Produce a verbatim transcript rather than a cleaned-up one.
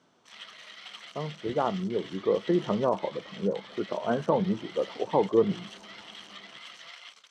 当时亚米有一个非常要好的朋友，是早安少女组的头号歌迷。